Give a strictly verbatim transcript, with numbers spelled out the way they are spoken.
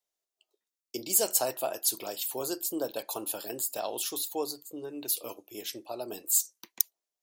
In dieser Zeit war er zugleich Vorsitzender der Konferenz der Ausschussvorsitzenden des Europäischen Parlaments.